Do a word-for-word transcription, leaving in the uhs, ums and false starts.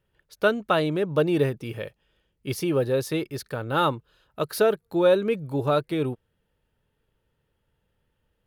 स्तनपायी में बनी रहती है, इसी वजह से इसका नाम अक्सर कोएलमिक गुहा के रूप